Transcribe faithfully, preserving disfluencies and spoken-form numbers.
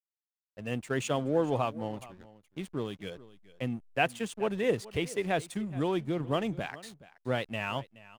And then Treshaun Ward will have moments where he's really good. And that's just what it is. K-State has two really good running backs right now.